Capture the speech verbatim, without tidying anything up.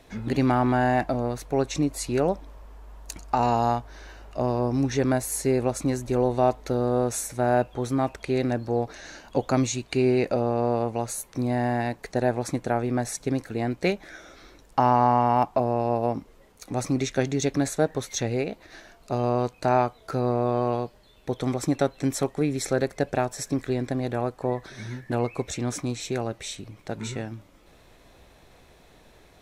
kdy máme společný cíl a můžeme si vlastně sdělovat své poznatky nebo okamžiky, vlastně, které vlastně trávíme s těmi klienty. A vlastně když každý řekne své postřehy, tak potom vlastně ta, ten celkový výsledek té práce s tím klientem je daleko, mm-hmm. daleko přínosnější a lepší. Takže... Mm-hmm.